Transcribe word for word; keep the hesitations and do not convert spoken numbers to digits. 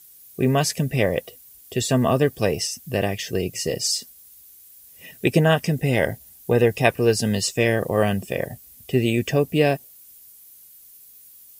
we must compare it to some other place that actually exists. We cannot compare whether capitalism is fair or unfair to the utopia